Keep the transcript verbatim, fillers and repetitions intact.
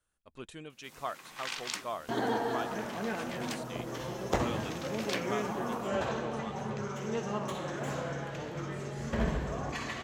A platoon of J-Carts, household guards, private, state, royal,